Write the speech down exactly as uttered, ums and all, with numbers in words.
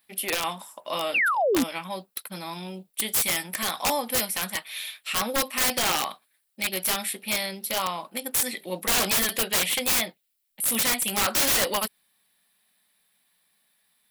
剧，然后呃呃，然后可能之前看哦，对，我想起来，韩国拍的那个僵尸片叫那个字，我不知道我念的对不对，是念《釜山行》吗？对对，我